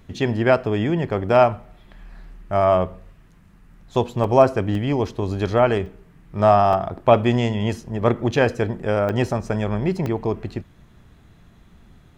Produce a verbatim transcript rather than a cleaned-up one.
чем девятого июня, когда, собственно, власть объявила, что задержали на, по обвинению в участии в несанкционированном митинге около пяти.